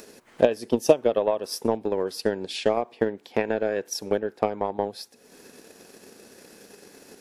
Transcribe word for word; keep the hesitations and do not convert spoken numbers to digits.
As you can see, I've got a lot of snowblowers here in the shop. Here in Canada, it's wintertime almost.